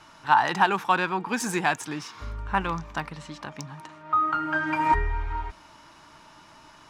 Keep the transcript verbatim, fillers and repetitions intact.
Ralt, hallo Frau Devon, grüße Sie herzlich. Hallo, danke, dass ich da bin heute.